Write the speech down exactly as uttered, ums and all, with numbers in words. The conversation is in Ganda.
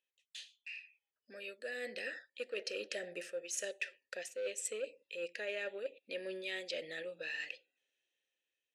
Mu Uganda, Equity eyita mu bifo bisatu: Kasese, e Kayabwe ne mu Nnyanja Nalubaale.